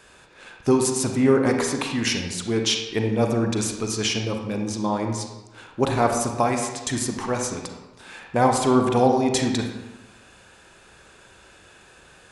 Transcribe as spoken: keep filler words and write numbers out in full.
Those severe executions which, in another disposition of men's minds, would have sufficed to suppress it, now served only to